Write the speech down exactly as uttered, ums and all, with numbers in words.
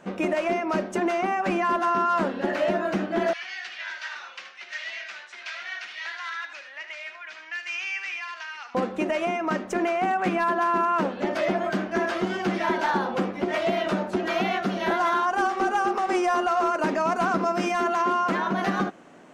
కిదయే మచ్చునే ఉయ్యాల మొక్కిదయే మచ్చునే ఉయ్యాల రామ రామ ఉయ్యాలో రఘవ రామ ఉయ్యాల